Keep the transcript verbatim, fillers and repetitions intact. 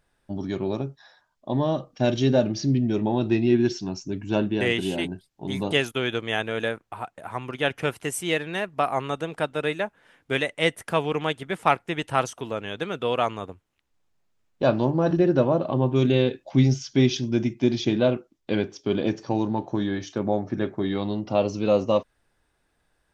hamburger olarak. Ama tercih eder misin bilmiyorum ama deneyebilirsin aslında. Güzel bir yerdir Değişik. yani. Onu İlk da kez duydum yani öyle ha- hamburger köftesi yerine ba- anladığım kadarıyla böyle et kavurma gibi farklı bir tarz kullanıyor değil mi? Doğru anladım. ya normalleri de var ama böyle Queen Special dedikleri şeyler evet böyle et kavurma koyuyor işte bonfile koyuyor. Onun tarzı biraz daha